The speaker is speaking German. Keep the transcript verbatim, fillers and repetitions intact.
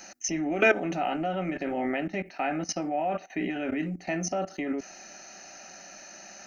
Sie wurde unter anderem mit dem Romantic Times Award für ihre Wind-Tänzer-Trilogie